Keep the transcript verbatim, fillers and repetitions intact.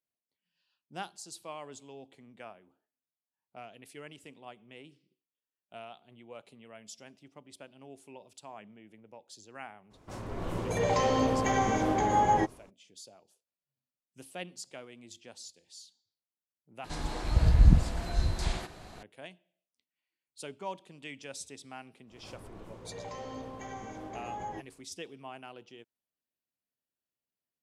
That's as far as law can go. Uh, and if you're anything like me, uh, and you work in your own strength, you've probably spent an awful lot of time moving the boxes around. Fence yourself. The fence going is justice. That is what it is. Okay? So God can do justice, man can just shuffle the boxes. Uh, and if we stick with my analogy